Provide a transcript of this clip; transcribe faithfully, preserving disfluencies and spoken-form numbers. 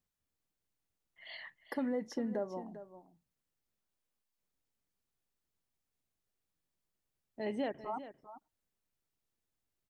Comme la tienne d'avant. Vas-y, à toi.